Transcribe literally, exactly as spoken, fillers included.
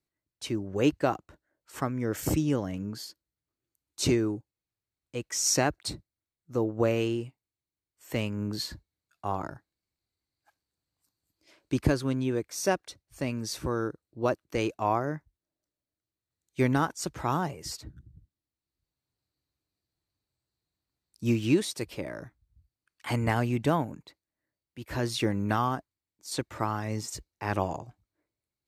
to wake up from your feelings, to accept the way things are. Because when you accept things for what they are, you're not surprised. You used to care, and now you don't, because you're not surprised at all.